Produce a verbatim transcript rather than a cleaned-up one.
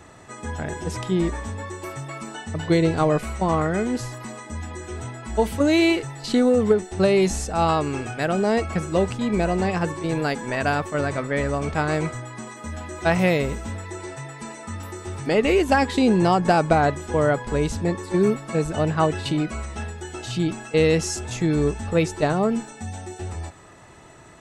Alright, let's keep upgrading our farms. Hopefully she will replace um, Metal Knight, because low-key Metal Knight has been like meta for like a very long time. But hey, Mayday is actually not that bad for a placement too, because on how cheap she is to place down.